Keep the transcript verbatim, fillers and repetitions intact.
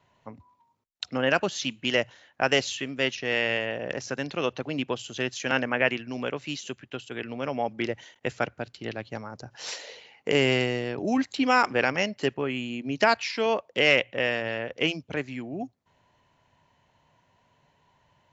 non era possibile, adesso invece è stata introdotta, quindi posso selezionare magari il numero fisso piuttosto che il numero mobile e far partire la chiamata. Eh, ultima, veramente, poi mi taccio, è, eh, è in preview.